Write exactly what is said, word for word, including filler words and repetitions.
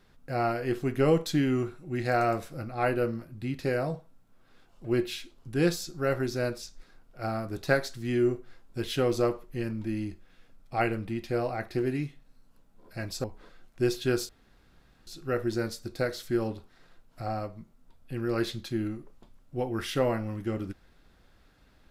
Uh, if we go to, we have an item detail, which this represents uh, the text view that shows up in the item detail activity. And so this just represents the text field um, in relation to what we're showing when we go to the